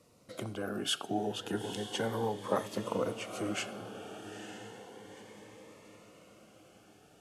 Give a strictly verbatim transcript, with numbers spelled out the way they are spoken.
Secondary schools giving a general practical education.